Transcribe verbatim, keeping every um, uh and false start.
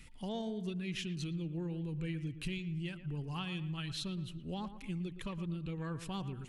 All the nations in the world obey the king, yet will I and my sons walk in the covenant of our fathers